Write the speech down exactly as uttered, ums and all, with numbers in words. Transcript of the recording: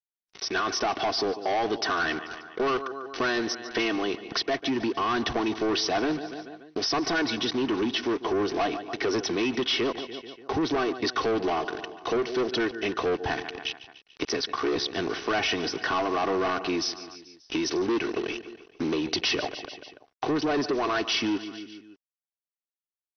It's nonstop hustle all the time. Work, friends, family expect you to be on twenty-four seven? Well, sometimes you just need to reach for a Coors Light because it's made to chill. Coors Light is cold lagered, cold filtered, and cold packaged. It's as crisp and refreshing as the Colorado Rockies. It is literally made to chill. Coors Light is the one I choose.